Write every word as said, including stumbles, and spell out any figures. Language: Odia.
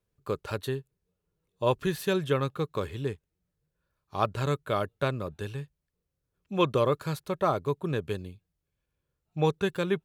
କଥା ଯେ, ଅଫିସିଆଲ୍ ଜଣକ କହିଲେ ଆଧାର କାର୍ଡ଼୍‌ଟା ନଦେଲେ ମୋ' ଦରଖାସ୍ତଟା ଆଗକୁ ନେବେନି । ମୋତେ କାଲି